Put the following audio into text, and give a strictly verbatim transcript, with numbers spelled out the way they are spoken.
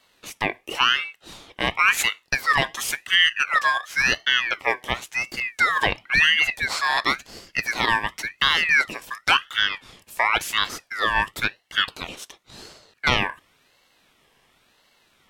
Stop time. Uh, also, if you want to support Rodolfo and the podcast, you can do that. Link to Harvard if you head over to I'm looking for dot com forward slash Zero to Podcast. Now,